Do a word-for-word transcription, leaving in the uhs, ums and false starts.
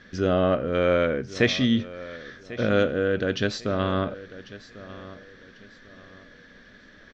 dieser äh, Zeshi äh, äh, Digester.